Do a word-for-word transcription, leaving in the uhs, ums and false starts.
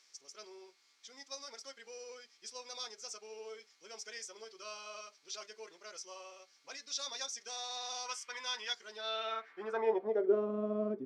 Сквозь страну шумит волной морской прибой и словно манит за собой. Плывем скорее со мной туда, душа, где корнем проросла. Болит душа моя всегда, воспоминания храня, и не заменит никогда.